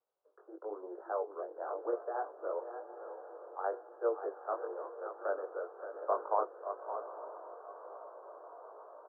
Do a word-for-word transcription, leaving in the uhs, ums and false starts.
people need help right now with that. So I built this company on the premise of on, on, on